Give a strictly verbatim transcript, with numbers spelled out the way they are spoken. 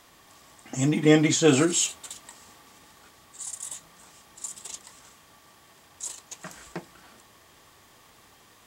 handy dandy scissors.